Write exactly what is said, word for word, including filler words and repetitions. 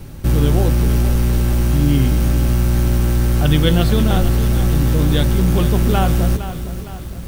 devotos. Y a nivel nacional, donde aquí en Puerto Plata